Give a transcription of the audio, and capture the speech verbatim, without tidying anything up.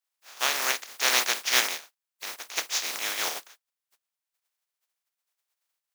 Heinrich Denninger Junior in Poughkeepsie, New York.